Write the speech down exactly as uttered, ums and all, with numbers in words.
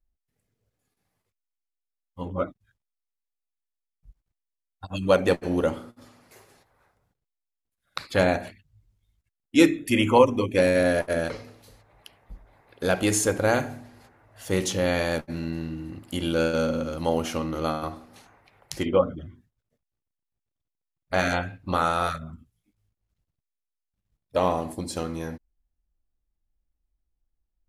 Avanguardia avanguardia pura. Cioè, io ti ricordo che la P S tre fece mm, il motion là. Ti ricordi? Eh, ma no, non funziona niente.